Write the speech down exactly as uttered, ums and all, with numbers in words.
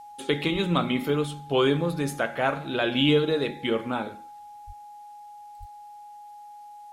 Los pequeños mamíferos podemos destacar la liebre de piornal.